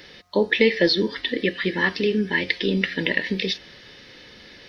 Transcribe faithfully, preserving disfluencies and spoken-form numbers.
Oakley versuchte, ihr Privatleben weitgehend von der Öffentlichkeit